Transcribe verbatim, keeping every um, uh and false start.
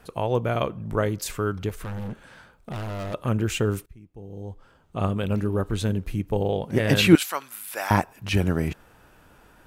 It's all about rights for different uh, underserved people um, and underrepresented people. Yeah, and, and she was from that generation.